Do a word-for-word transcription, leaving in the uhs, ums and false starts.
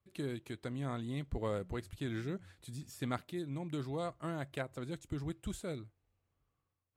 que, que tu as mis en lien pour, euh, pour expliquer le jeu, tu dis c'est marqué nombre de joueurs un à quatre. Ça veut dire que tu peux jouer tout seul.